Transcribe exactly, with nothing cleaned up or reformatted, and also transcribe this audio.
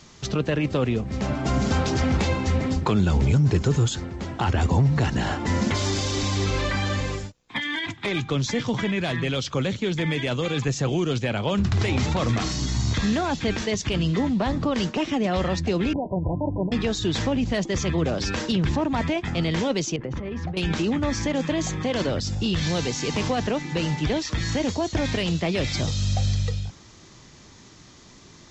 nuestro territorio. Con la unión de todos, Aragón gana. El Consejo General de los Colegios de Mediadores de Seguros de Aragón te informa. No aceptes que ningún banco ni caja de ahorros te obligue a contratar con ellos sus pólizas de seguros. Infórmate en el nueve siete seis, veintiuno cero tres cero dos y nueve siete cuatro, veintidós cero cuatro treinta y ocho.